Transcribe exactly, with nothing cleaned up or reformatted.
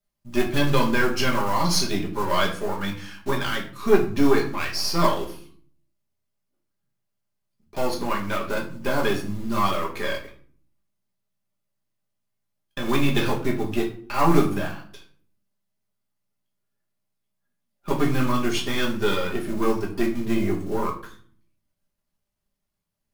depend on their generosity to provide for me when I could do it myself. Paul's going, no, that, that is not okay. And we need to help people get out of that. Helping them understand the, if you will, the dignity of work.